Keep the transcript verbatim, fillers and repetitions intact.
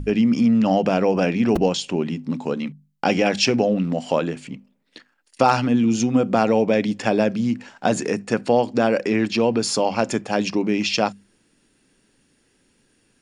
داریم این نابرابری رو باز تولید میکنیم، اگرچه با اون مخالفیم. فهم لزوم برابری طلبی از اتفاق در ارجاع به ساحت تجربه شخص